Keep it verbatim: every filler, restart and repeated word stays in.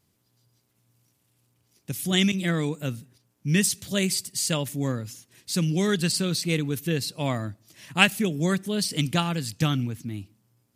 The flaming arrow of misplaced self-worth. Some words associated with this are, I feel worthless and God is done with me.